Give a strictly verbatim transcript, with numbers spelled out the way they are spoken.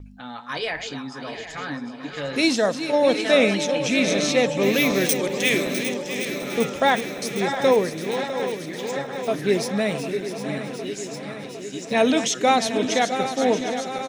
Uh, I actually use it all the time because these are four things Jesus said believers would do who practice the authority of his name. Now, Luke's Gospel, chapter four.